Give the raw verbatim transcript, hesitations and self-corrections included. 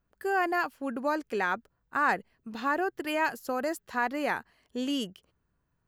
ᱡᱤᱵᱠᱟᱹ ᱟᱱᱟᱜ football club ᱟᱨ ᱵᱷᱟᱨᱚᱛ ᱨᱮᱭᱟᱜ ᱥᱚᱨᱮᱥ ᱛᱷᱟᱨ ᱨᱮᱭᱟᱜ ᱞᱤᱜᱽ